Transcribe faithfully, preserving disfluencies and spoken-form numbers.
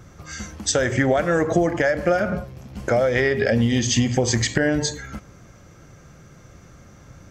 So if you want to record gameplay, go ahead and use GeForce Experience.